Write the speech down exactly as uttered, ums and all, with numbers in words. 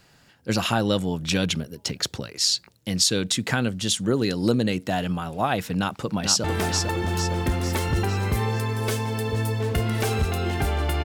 there's a high level of judgment that takes place. And so to kind of just really eliminate that in my life and not put myself, not put myself, myself, myself.